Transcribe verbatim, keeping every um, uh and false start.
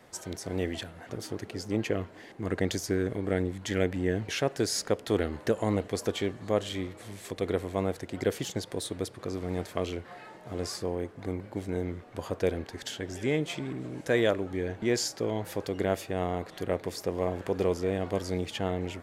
z tym, co niewidzialne. To są takie zdjęcia Marokańczycy ubrani w dżilabije. Szaty z kapturem. To one, postacie bardziej fotografowane w taki graficzny sposób, bez pokazywania twarzy, ale są jakby głównym bohaterem tych trzech zdjęć i te ja lubię. Jest to fotografia, która powstawała po drodze. Ja bardzo nie chciałem, żeby